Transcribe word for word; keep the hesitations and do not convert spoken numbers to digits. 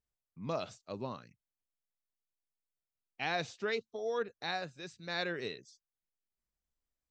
must align. As straightforward as this matter is,